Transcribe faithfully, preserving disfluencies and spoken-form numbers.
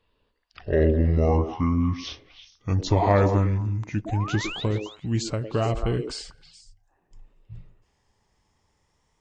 all the markers. And to hide them, you can just click Reset Graphics.